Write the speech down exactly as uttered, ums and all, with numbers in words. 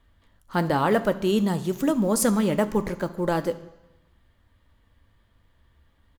அந்த ஆளை பத்தி நான் இவ்ளோ மோசமா எடை போட்டிருக்க கூடாது.